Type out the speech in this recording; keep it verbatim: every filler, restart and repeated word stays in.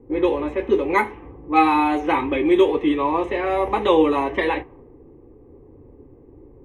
mươi độ nó sẽ tự động ngắt, và giảm bảy mươi độ thì nó sẽ bắt đầu là chạy lại.